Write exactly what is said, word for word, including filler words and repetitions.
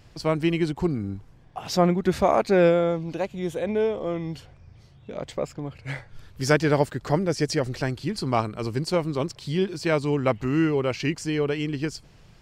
Es waren wenige Sekunden. Es war eine gute Fahrt, äh, ein dreckiges Ende und ja, hat Spaß gemacht. Wie seid ihr darauf gekommen, das jetzt hier auf dem kleinen Kiel zu machen? Also Windsurfen sonst, Kiel ist ja so Laboe oder Schilksee oder ähnliches.